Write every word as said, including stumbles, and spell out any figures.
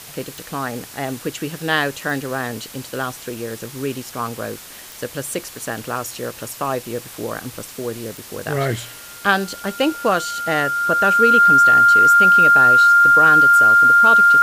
rate of decline, um, which we have now turned around into the last three years of really strong growth. So plus six percent last year, plus five the year before, and plus four the year before that. Right. And I think what uh, what that really comes down to is thinking about the brand itself and the product itself.